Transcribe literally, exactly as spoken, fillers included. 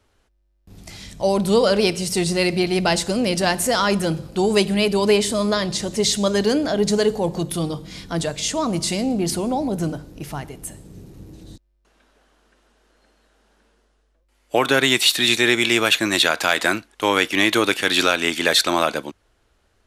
Ordu Arı Yetiştiricileri Birliği Başkanı Necati Aydın, Doğu ve Güneydoğu'da yaşanılan çatışmaların arıcıları korkuttuğunu, ancak şu an için bir sorun olmadığını ifade etti. Ordu Arı Yetiştiricileri Birliği Başkanı Necati Aydın, Doğu ve Güneydoğu'daki arıcılarla ilgili açıklamalarda bulundu.